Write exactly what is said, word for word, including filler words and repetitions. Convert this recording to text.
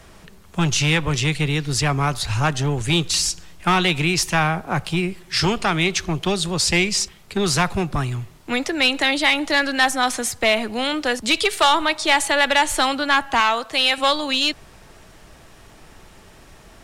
Bom dia, bom dia, queridos e amados rádio ouvintes. É uma alegria estar aqui juntamente com todos vocês que nos acompanham. Muito bem, então já entrando nas nossas perguntas, de que forma que a celebração do Natal tem evoluído